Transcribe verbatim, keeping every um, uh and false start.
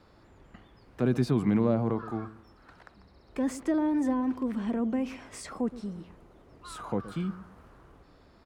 Tady ty jsou z minulého roku. Kastelán zámku v Hrobech z Chotí. Z Chotí?